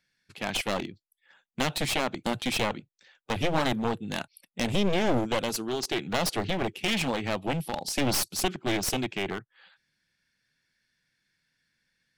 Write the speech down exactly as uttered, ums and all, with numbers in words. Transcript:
cash value. Not too shabby, not too shabby. But he wanted more than that. And he knew that as a real estate investor, he would occasionally have windfalls. He was specifically a syndicator.